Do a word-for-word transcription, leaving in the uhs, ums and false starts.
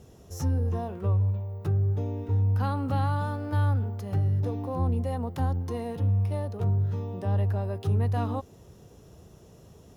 だろう。看板なんてどこにでも立ってるけど、誰かが決めた方